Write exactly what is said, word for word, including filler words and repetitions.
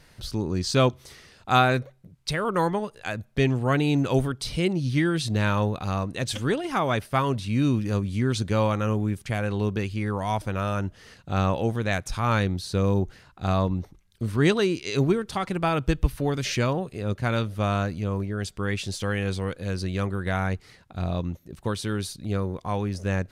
Absolutely. So, uh, Terranormal, I've been running over ten years now. Um, that's really how I found you, you know, years ago. And I know we've chatted a little bit here off and on uh, over that time. So um, really, we were talking about a bit before the show, you know, kind of, uh, you know, your inspiration starting as a, as a younger guy. Um, of course, there's, you know, always that